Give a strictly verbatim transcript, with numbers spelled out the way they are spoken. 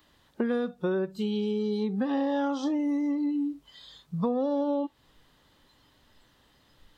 Le petit berger, bon